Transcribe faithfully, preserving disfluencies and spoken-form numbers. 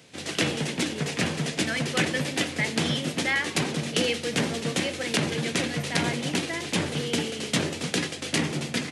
No importa si no estás lista, eh, pues supongo que, por ejemplo, yo que no estaba lista,